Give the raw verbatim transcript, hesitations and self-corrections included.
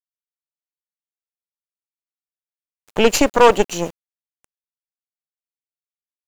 включи продиджи